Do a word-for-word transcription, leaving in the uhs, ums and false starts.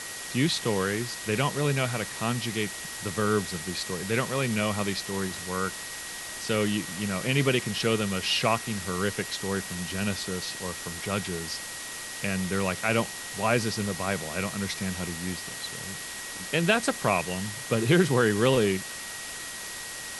few stories. They don't really know how to conjugate the verbs of these stories. They don't really know how these stories work. So, you you know, anybody can show them a shocking, horrific story from Genesis or from Judges, and they're like, I don't, why is this in the Bible? I don't understand how to use this, right? And that's a problem, but here's where he really